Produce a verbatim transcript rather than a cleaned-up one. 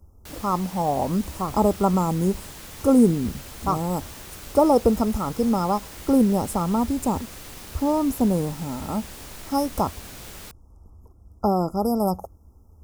ความหอมอะไรประมาณนี้กลิ่นนะก็เลยเป็นคำถามขึ้นมาว่ากลิ่นเนี่ยสามารถที่จะเพิ่มเสน่หาให้กับเออเขาเรียกอะไร